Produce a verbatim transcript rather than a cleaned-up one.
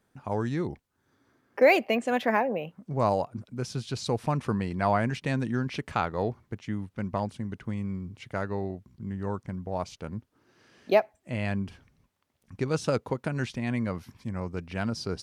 How are you? Great. Thanks so much for having me. Well, this is just so fun for me. Now, I understand that you're in Chicago, but you've been bouncing between Chicago, New York, and Boston. Yep. And give us a quick understanding of, you know, the genesis